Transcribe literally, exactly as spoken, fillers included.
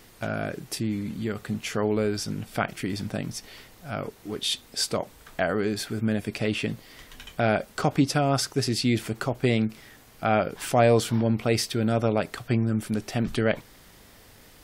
uh, to your controllers and factories and things, uh, which stop errors with minification. Uh, copy task, this is used for copying uh, files from one place to another, like copying them from the temp direct